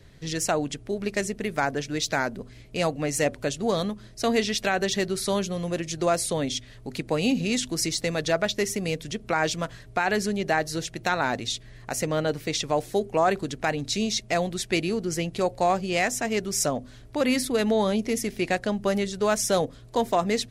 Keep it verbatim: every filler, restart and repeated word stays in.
de saúde públicas e privadas do Estado. Em algumas épocas do ano, são registradas reduções no número de doações, o que põe em risco o sistema de abastecimento de plasma para as unidades hospitalares. A Semana do Festival Folclórico de Parintins é um dos períodos em que ocorre essa redução. Por isso, o Hemoan intensifica a campanha de doação, conforme